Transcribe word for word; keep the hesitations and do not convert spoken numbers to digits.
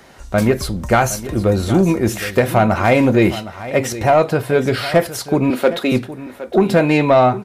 Bei mir zu Gast über Zoom ist Stefan Heinrich, Experte für Geschäftskundenvertrieb, Unternehmer,